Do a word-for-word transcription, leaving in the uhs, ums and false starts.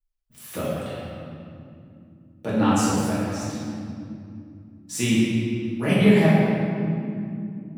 Thud. But not so fast. See, reindeer have